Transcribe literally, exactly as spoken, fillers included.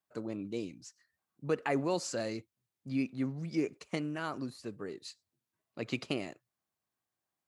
to win games. But I will say, you you, you cannot lose to the Braves. Like, you can't.